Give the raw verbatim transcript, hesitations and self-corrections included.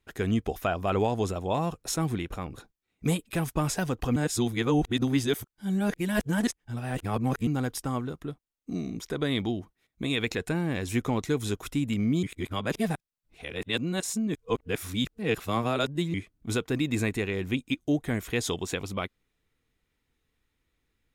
reconnu pour faire valoir vos avoirs sans vous les prendre. Mais quand vous pensez à votre promenade, ouvrez vos bédouvisifs. Alors, il a dans la petite enveloppe, là. Hum, c'était bien beau. Mais avec le temps, à ce vieux compte-là vous a coûté des milliers en bas. Vous obtenez des intérêts élevés et aucun frais sur vos services bancaires.